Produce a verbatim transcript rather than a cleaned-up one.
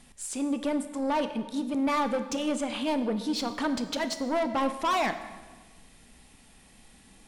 sinned against the light, and even now the day is at hand when he shall come to judge the world by fire.